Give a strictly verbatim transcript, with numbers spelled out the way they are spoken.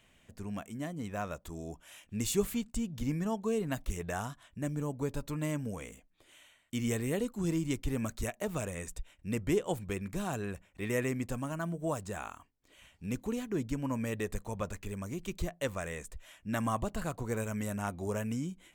turuma inyanya ithathatũ nĩcio fiti ngiri mĩrongo ĩrĩ na kenda na mĩrongo ĩtatũ na ĩmwe. Iria rĩrĩa rĩkuhĩrĩirie kĩrĩma kĩa Everest nĩ Bay of Bengal rĩrĩa rĩ mita magana mũgwanja. Nĩ kũrĩ andũ aingĩ mũno mendete kwambata kĩrĩma gĩkĩ kĩa Everest na mambataga kũgerera mĩena ngũrani